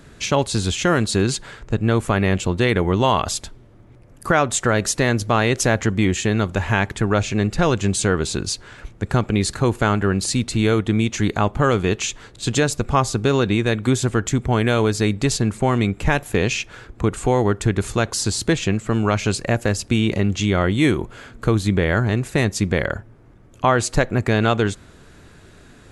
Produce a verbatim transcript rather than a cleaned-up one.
Schultz's assurances that no financial data were lost. CrowdStrike stands by its attribution of the hack to Russian intelligence services. The company's co-founder and C T O Dmitry Alperovich suggests the possibility that Guccifer two point oh is a disinforming catfish put forward to deflect suspicion from Russia's F S B and G R U, Cozy Bear and Fancy Bear. Ars Technica and others